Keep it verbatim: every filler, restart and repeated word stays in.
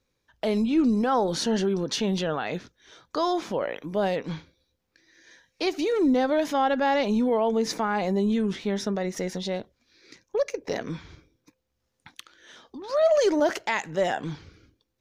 and you know surgery will change your life, go for it. But if you never thought about it and you were always fine, and then you hear somebody say some shit, look at them. Really look at them.